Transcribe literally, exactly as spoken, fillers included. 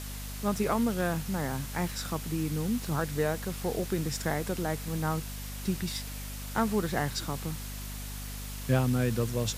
Want die andere nou ja, eigenschappen die je noemt, hard werken, voorop in de strijd, dat lijken me nou typisch aanvoerderseigenschappen. Ja, nee, dat was